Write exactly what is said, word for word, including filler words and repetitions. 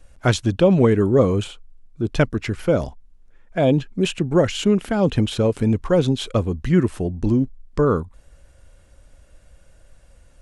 As the dumbwaiter rose, the temperature fell, and Mister Brush soon found himself in the presence of a beautiful blue bird.